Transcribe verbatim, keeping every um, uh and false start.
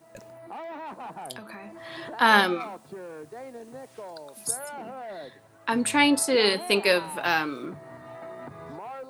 Okay. Um, I'm trying to think of um,